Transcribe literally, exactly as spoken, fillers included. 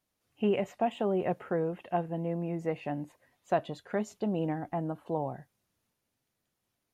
He especially approved of the new musicians, such as Chris Demeanor and The Floor.